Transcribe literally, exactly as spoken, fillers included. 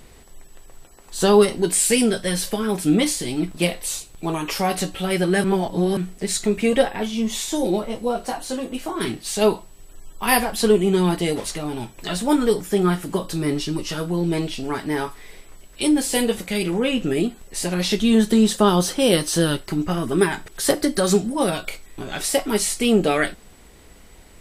So it would seem that there's files missing, yet when I tried to play the level on this computer, as you saw, it worked absolutely fine. So I have absolutely no idea what's going on. There's one little thing I forgot to mention, which I will mention right now. In the Sendificator README, it said I should use these files here to compile the map, except it doesn't work. I've set my Steam Direct.